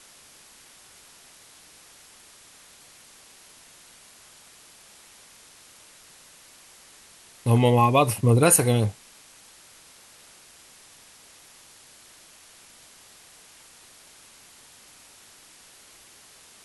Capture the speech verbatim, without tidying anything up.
هما مع بعض في مدرسة كمان؟